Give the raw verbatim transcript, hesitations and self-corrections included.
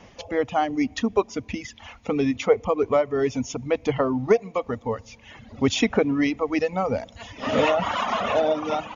spare time, read two books apiece from the Detroit Public Libraries and submit to her written book reports, which she couldn't read, but we didn't know that. You know? And, uh,